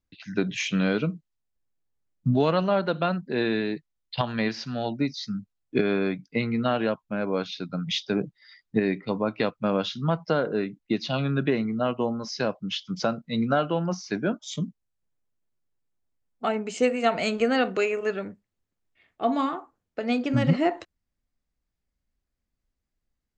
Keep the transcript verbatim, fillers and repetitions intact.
şekilde düşünüyorum. Bu aralarda ben e, tam mevsim olduğu için e, enginar yapmaya başladım. İşte e, kabak yapmaya başladım. Hatta e, geçen gün de bir enginar dolması yapmıştım. Sen enginar dolması seviyor musun? Ay bir şey diyeceğim. Enginar'a bayılırım. Ama ben Hı enginarı hı. hep